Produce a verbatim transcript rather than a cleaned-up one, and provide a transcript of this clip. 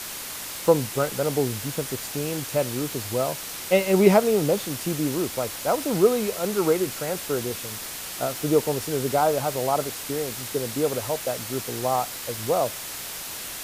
from Brent Venables' defensive scheme, Ted Roof as well. And, and we haven't even mentioned T B Roof. Like, that was a really underrated transfer addition uh, for the Oklahoma Sooners. A guy that has a lot of experience is going to be able to help that group a lot as well.